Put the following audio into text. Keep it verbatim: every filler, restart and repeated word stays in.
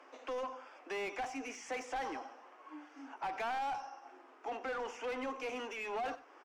de casi dieciséis años. Acá cumplen un sueño que es individual.